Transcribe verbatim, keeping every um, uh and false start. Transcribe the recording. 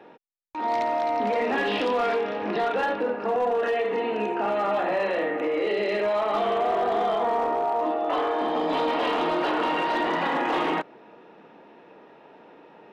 ये नश्वर जगत थोड़े दिन का है डेरा,